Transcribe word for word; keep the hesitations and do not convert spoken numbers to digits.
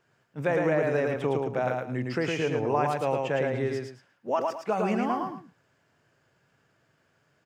Very rare do they ever talk about nutrition or lifestyle changes. What's going on?